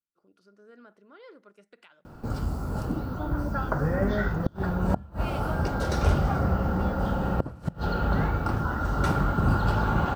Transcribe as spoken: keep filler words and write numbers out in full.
juntos antes del matrimonio, porque es pecado.